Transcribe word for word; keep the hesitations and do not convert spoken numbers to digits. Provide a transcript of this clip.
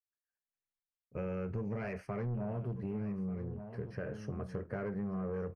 eh, dovrei fare in modo di, non- cioè, cioè, insomma, cercare di non avere